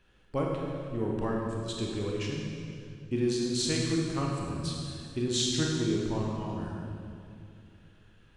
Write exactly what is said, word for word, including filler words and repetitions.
But, your pardon for the stipulation, it is in sacred confidence, it is strictly upon honor.